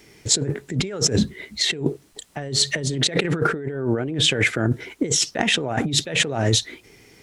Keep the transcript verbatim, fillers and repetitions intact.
So the, the deal is this. So as, as an executive recruiter running a search firm, it's specialized, you specialize